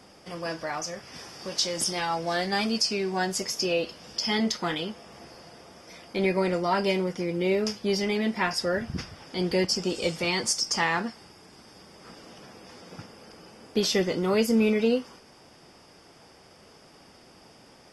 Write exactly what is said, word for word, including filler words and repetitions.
in a web browser, which is now one ninety-two dot one sixty-eight dot ten twenty, and you're going to log in with your new username and password and go to the Advanced tab. Be sure that Noise Immunity